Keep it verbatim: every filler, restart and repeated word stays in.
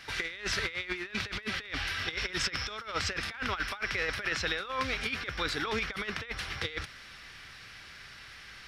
que es eh, evidentemente eh, el sector cercano al parque de Pérez Celedón y que pues lógicamente eh,